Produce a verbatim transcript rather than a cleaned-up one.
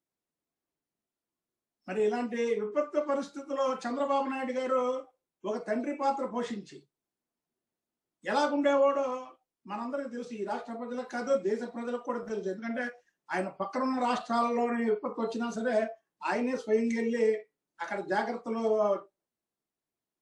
మరి ఇలాంటి విపత్తు పరిస్థితుల్లో చంద్రబాబు నాయుడు గారు ఒక తండ్రి పాత్ర పోషించి ఎలాగుండేవాడో మనందరికీ తెలుసు. ఈ రాష్ట్ర ప్రజలకు కాదు, దేశ ప్రజలకు కూడా తెలుసు. ఎందుకంటే ఆయన పక్కనున్న రాష్ట్రాలలోని విపత్తు వచ్చినా సరే ఆయనే స్వయంగా వెళ్ళి అక్కడ జాగ్రత్తలు